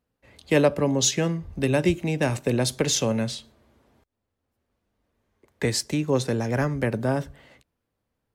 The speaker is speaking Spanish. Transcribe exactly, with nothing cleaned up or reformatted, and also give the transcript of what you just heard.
y a la promoción de la dignidad de las personas. Testigos de la gran verdad